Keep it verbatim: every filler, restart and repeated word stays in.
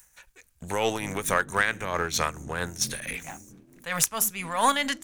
rolling with our granddaughters on Wednesday. Yeah. They were supposed to be rolling into